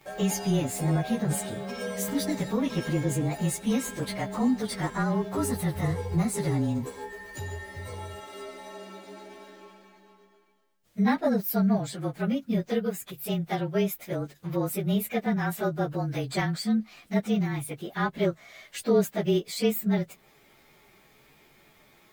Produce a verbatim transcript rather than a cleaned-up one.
ес пи ес на македонски. Слушнете повеќе прилози на ес пи ес точка ком точка ау козацрта Nasranjen. Нападот со нож во прометниот трговски центар Уестфилд во сиднејската населба Bondi Junction на тринаесети април, што остави шест смрт